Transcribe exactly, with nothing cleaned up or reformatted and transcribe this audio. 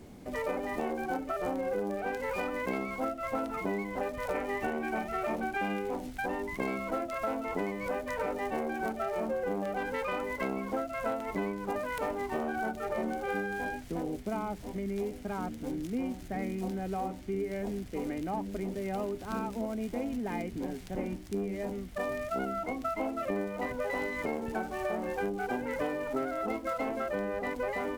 Vraag me niet, vraag me niet, zijn lot die in. Bij mij nog vrienden houdt, ah, oh niet, hij leidt me, schreef die in.